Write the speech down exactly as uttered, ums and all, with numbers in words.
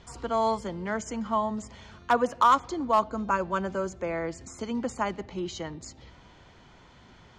hospitals and nursing homes, I was often welcomed by one of those bears sitting beside the patient,